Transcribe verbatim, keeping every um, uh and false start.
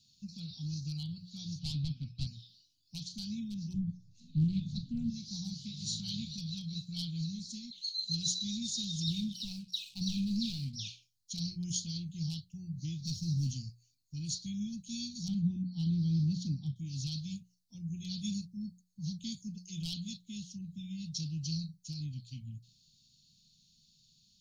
पर अमल दरामद का मुतालबा करता है। पाकिस्तानी मंदूब मुनीर अकरम ने कहा कि इसराइली कब्जा बरकरार रहने से फ़लस्तीनी सरज़मीन पर अमन नहीं आएगा, चाहे वो इसराइल के हाथों बेदखल हो जाए। फ़लस्तीनियों की हर आने वाली नस्ल अपनी आज़ादी और बुनियादी हकूक हक़ खुद इरादियत के असूल के लिए जदोजहद जारी रखेगी।